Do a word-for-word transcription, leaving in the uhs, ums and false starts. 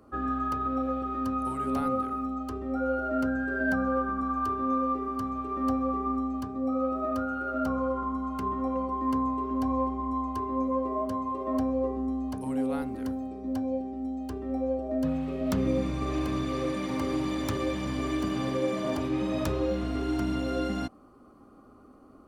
Auriolander. Auriolander.